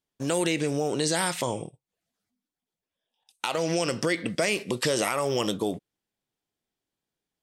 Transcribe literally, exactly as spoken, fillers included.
know they've been wanting this iPhone. I don't want to break the bank because I don't want to go